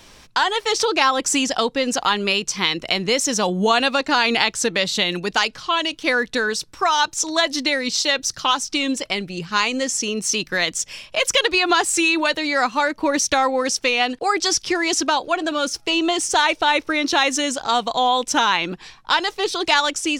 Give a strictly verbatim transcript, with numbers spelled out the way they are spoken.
Unofficial Galaxies opens on May tenth, and this is a one-of-a-kind exhibition with iconic characters, props, legendary ships, costumes, and behind-the-scenes secrets. It's going to be a must-see whether you're a hardcore Star Wars fan or just curious about one of the most famous sci-fi franchises of all time. Unofficial Galaxies